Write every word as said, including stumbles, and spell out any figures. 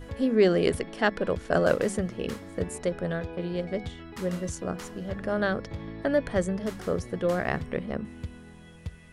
"He really is a capital fellow, isn't he?" said Stepan Arkadyevitch, when Veslovsky had gone out and the peasant had closed the door after him.